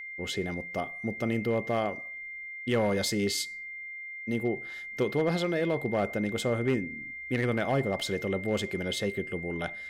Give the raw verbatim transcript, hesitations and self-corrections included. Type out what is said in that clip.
siinä, mutta, mutta niin tuota, joo, ja siis niin kuin, tuo, tuo on vähän sellainen elokuva, että niin kuin se on hyvin mielenkiintoinen aikakapseli tuolle vuosikymmenelle seitsemänkymmentäluvulle,